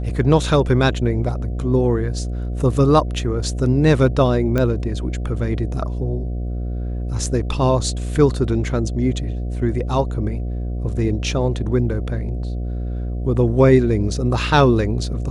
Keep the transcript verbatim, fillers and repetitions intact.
He could not help imagining that the glorious, the voluptuous, the never-dying melodies which pervaded that hall, as they passed, filtered and transmuted through the alchemy of the enchanted window panes, were the wailings and the howlings of the